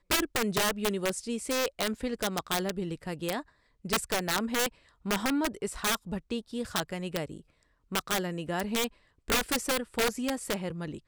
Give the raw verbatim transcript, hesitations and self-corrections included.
پر Punjab university سے M Phil کا مقالہ بھی لکھا گیا جس کا نام ہے محمد اسحاق بھٹی کی خاکہ نگاری، مقالہ نگار ہیں پروفیسر فوزیہ سحر ملک۔